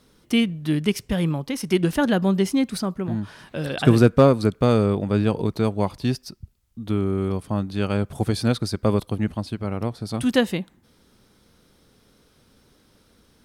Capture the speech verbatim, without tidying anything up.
De, d'expérimenter, c'était de faire de la bande dessinée tout simplement. Mmh. Euh, parce que avec... vous n'êtes pas, vous êtes pas, euh, on va dire auteur ou artiste de, enfin, je dirais professionnel, parce que c'est pas votre revenu principal alors, c'est ça ? Tout à fait.